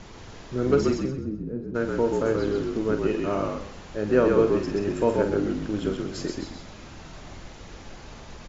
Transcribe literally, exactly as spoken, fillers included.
Number sequence is nine four five zero two one eight R and date of birth is twenty-fourth February two thousand six.